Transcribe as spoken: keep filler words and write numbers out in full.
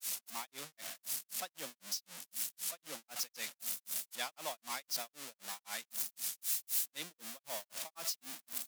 買了誒不用錢不用啊，直直也來買酒和奶，你們為何花錢